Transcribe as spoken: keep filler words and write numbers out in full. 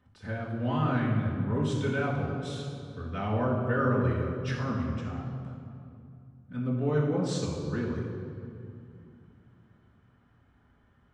Have wine and roasted apples, for thou art verily a charming child. And the boy was so, really.